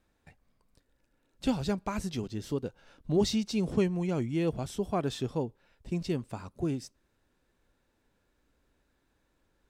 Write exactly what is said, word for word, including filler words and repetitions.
就好像八十九节说的，摩西进会幕要与耶和华说话的时候，听见法柜